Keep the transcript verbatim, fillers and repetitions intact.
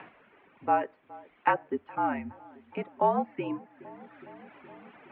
But at the time, it all seemed